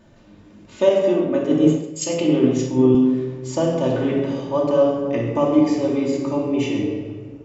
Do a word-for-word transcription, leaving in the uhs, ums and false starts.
Fairfield Methodist Secondary School, Santa Grand Hotel and Public Service Commission.